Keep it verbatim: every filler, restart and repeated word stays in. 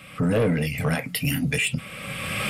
rarely her acting ambition.